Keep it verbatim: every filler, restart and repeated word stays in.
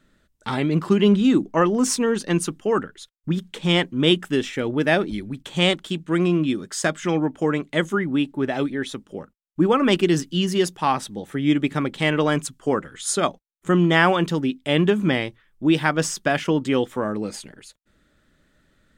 I'm including you, our listeners and supporters. We can't make this show without you. We can't keep bringing you exceptional reporting every week without your support. We want to make it as easy as possible for you to become a Canadaland supporter. So, from now until the end of May, we have a special deal for our listeners.